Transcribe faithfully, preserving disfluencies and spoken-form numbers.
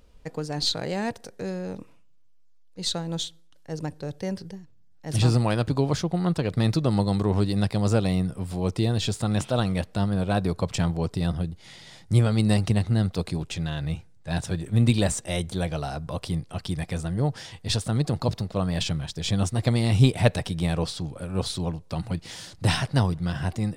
táplálkozással járt, és sajnos ez megtörtént, de ez És van. Ez a mai napig olvasó kommenteket? Mert én tudom magamról, hogy én nekem az elején volt ilyen, és aztán ezt elengedtem, én a rádió kapcsán volt ilyen, hogy nyilván mindenkinek nem tudok jót csinálni. Tehát, hogy mindig lesz egy legalább, aki, akinek ez nem jó, és aztán mit tudom, kaptunk valami es em est, és én azt nekem ilyen hetekig ilyen rosszul, rosszul aludtam, hogy de hát nehogy már, hát én